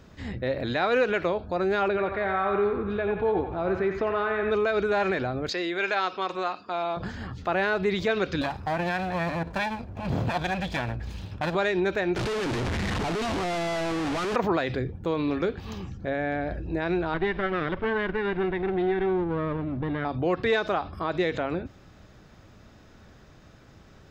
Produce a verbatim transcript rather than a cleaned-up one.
എല്ലാവരും അല്ല കേട്ടോ, കുറഞ്ഞ ആളുകളൊക്കെ ആ ഒരു ഇതിലങ്ങ് പോകും, ആ ഒരു സേഫ് സോണാ എന്നുള്ള ഒരു ധാരണയിലാണ്. പക്ഷേ ഇവരുടെ ആത്മാർത്ഥത പറയാതിരിക്കാൻ പറ്റില്ല, അവർ ഞാൻ എത്രയും അഭിനന്ദിക്കുകയാണ്. അതുപോലെ ഇന്നത്തെ എൻ്റർടൈൻമെൻറ്റ് അതും വണ്ടർഫുള്ളായിട്ട് തോന്നുന്നുണ്ട്. ഞാൻ ആദ്യമായിട്ടാണ്, ആലപ്പുഴ നേരത്തെ വരുന്നുണ്ടെങ്കിലും ഈ ഒരു പിന്നെ ബോട്ട് യാത്ര ആദ്യമായിട്ടാണ്.